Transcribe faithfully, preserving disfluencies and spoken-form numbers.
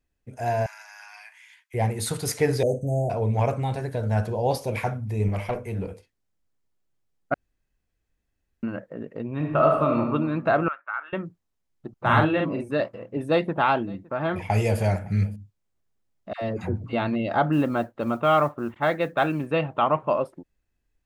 آه، يعني السوفت سكيلز بتاعتنا او المهارات النوعية بتاعتنا كانت هتبقى واصله لحد مرحله ايه دلوقتي؟ ان انت اصلا المفروض ان انت قبل ما تتعلم مم. تتعلم ازاي ازاي تتعلم، دي فاهم؟ حقيقه فعلا. مم. آه، تت- يعني قبل ما ت- ما تعرف الحاجه تتعلم ازاي هتعرفها اصلا.